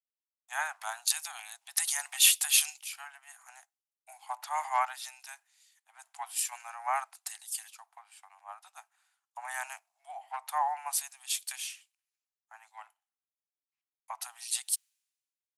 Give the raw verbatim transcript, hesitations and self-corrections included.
Yani bence de öyle. Bir de yani Beşiktaş'ın şöyle bir hani o hata haricinde evet pozisyonları vardı. Tehlikeli çok pozisyonu vardı da. Ama yani bu hata olmasaydı Beşiktaş hani gol atabilecek.